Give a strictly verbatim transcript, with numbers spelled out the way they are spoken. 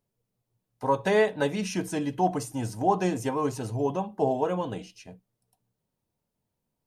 Про те, навіщо ці літописні зводи з'явилися згодом, поговоримо нижче.